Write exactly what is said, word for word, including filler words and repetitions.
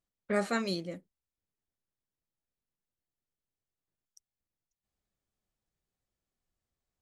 Pra família.